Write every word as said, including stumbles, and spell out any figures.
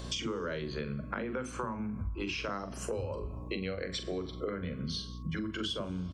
you arising either from a sharp fall in your export earnings due to some